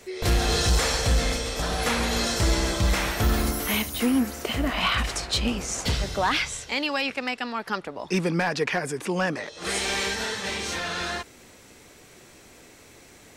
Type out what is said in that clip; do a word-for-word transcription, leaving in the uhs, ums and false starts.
I have dreams that I have to chase. The glass? Any way you can make them more comfortable. Even magic has its limit.